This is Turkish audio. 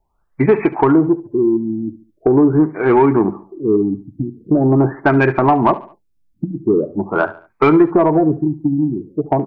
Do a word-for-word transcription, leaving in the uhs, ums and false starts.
Birisi kolojik e, kolojik evoidum e, onların sistemleri falan var. Bir şey var mesela. Öndeki araba için değil. O